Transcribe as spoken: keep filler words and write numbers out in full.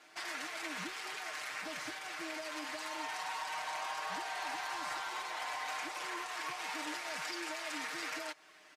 The champion, everybody. We'll be right back with more Steve Harvey.